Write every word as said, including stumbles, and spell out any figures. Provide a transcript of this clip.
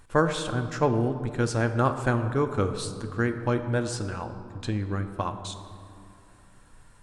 First, I am troubled because I have not found Gokos, the great white medicine owl, continued Running Fox.